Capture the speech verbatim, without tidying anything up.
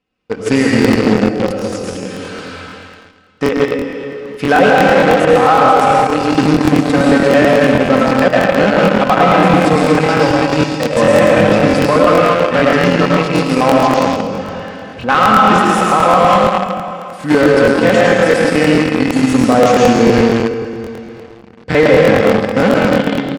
Vielleicht ist A, das ist nicht Funktionalität über die App, aber eigentlich so kann man doch nicht erzählen, das Feuer, weil die noch nicht im Raum Plan ist es aber für Cashback-Systeme wie zum Beispiel PayPal.